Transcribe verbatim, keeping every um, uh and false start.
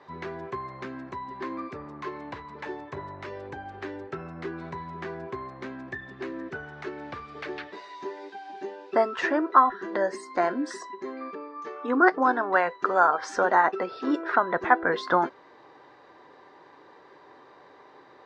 Then trim off the stems. You might want to wear gloves so that the heat from the peppers don't